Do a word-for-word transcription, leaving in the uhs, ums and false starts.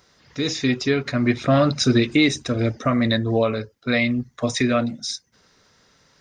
This feature can be found to the east of the prominent walled plain Posidonius.